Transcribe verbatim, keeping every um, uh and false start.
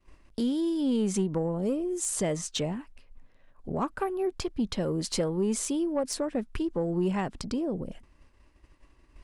"Easy, boys," says Jack. "Walk on your tippy toes till we see what sort of people we have to deal with."